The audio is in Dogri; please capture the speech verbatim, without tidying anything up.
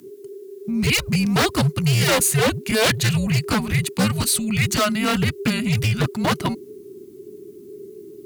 में बीमा कंपनी आसेआ गैर जरूरी कवरेज पर वसूले जाने आह्ले पैहें दी रकमा थमां